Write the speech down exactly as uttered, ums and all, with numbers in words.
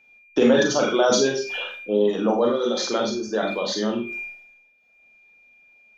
te metes a clases, eh, lo bueno de las clases de actuación